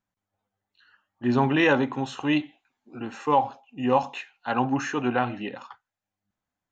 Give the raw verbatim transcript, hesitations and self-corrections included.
Les Anglais avaient construit le fort York à l'embouchure de la rivière.